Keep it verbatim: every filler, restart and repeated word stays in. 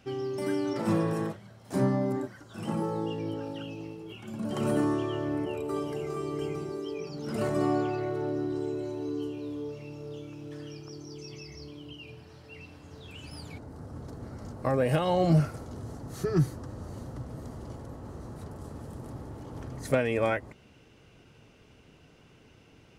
Are they home? It's funny, like